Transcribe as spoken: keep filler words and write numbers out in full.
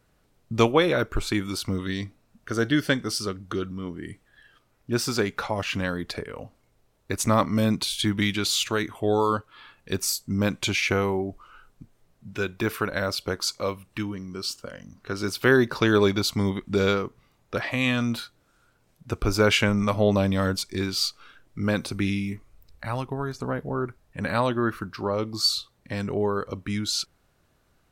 The way I perceive this movie, because I do think this is a good movie, this is a cautionary tale. It's not meant to be just straight horror. It's meant to show the different aspects of doing this thing. Because it's very clearly this movie, the the hand, the possession, the whole nine yards is meant to be, allegory is the right word? An allegory for drugs and or abuse.